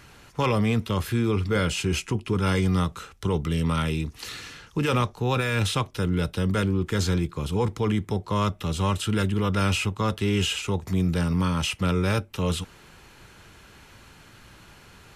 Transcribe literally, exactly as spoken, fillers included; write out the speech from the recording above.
valamint a fül belső struktúráinak problémái. Ugyanakkor e szakterületen belül kezelik az orrpolipokat, az arcüreggyulladásokat és sok minden más mellett az